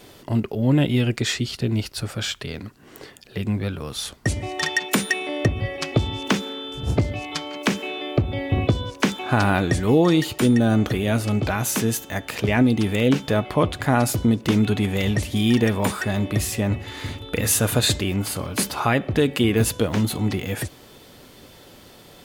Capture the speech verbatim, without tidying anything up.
und ohne ihre Geschichte nicht zu verstehen. Legen wir los. Hallo, ich bin der Andreas und das ist Erklär mir die Welt, der Podcast, mit dem du die Welt jede Woche ein bisschen besser verstehen sollst. Heute geht es bei uns um die F